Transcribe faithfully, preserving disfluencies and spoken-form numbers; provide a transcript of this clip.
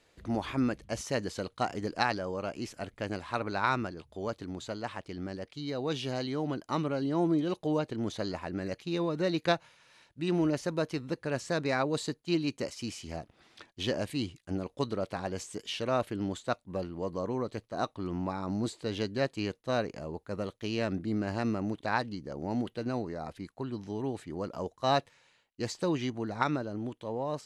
محمد السادس القائد الأعلى ورئيس أركان الحرب العامة للقوات المسلحة الملكية وجه اليوم الأمر اليومي للقوات المسلحة الملكية، وذلك بمناسبة الذكرى السابعة والستين لتأسيسها. جاء فيه أن القدرة على استشراف المستقبل وضرورة التأقلم مع مستجداته الطارئة وكذا القيام بمهام متعددة ومتنوعة في كل الظروف والأوقات يستوجب العمل المتواصل